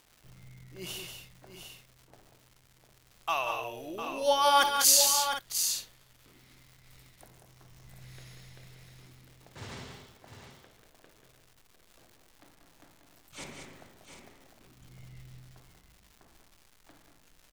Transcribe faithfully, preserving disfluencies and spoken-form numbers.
Oh, what? What?